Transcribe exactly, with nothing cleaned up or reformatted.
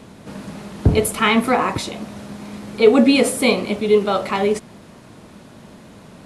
It's time for action. It would be a sin if you didn't vote Kylie